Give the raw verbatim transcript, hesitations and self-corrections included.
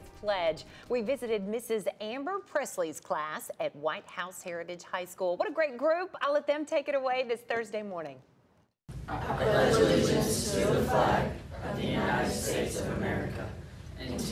Pledge. We visited Missus Amber Presley's class at White House Heritage High School. What a great group. I'll let them take it away this Thursday morning. I pledge allegiance to the flag of the United States of America and to